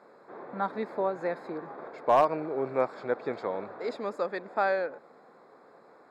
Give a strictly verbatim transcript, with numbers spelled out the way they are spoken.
Nach wie vor sehr viel. Sparen und nach Schnäppchen schauen. Ich muss auf jeden Fall